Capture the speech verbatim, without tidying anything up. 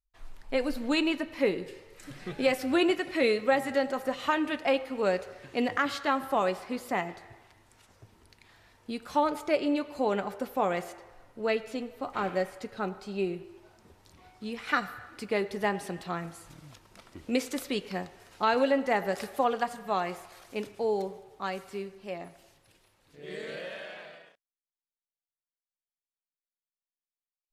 It was Winnie the Pooh. Yes, Winnie the Pooh, resident of the Hundred Acre Wood in the Ashdown Forest, who said, "You can't stay in your corner of the forest waiting for others to come to you. You have to go to them sometimes." Mister Speaker, I will endeavour to follow that advice in all I do here. Yeah.